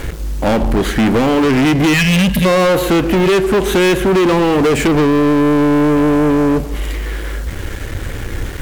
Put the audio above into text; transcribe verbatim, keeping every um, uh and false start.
En poursuivant le gibier et les traces, tu les forçais sous les landes des chevaux.